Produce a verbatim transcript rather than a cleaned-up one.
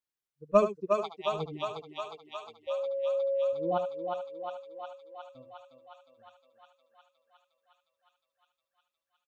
The boat, the boat, the boat, the boat, the boat,